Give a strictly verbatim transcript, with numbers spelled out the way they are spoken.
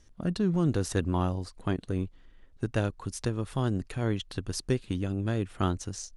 "I do wonder," said Myles, quaintly, "that thou couldst ever find the courage to bespeak a young maid, Francis.